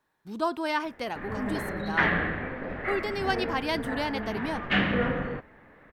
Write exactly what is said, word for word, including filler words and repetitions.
묻어둬야 할 때라고 강조했습니다. 홀든 의원이 발의한 조례안에 따르면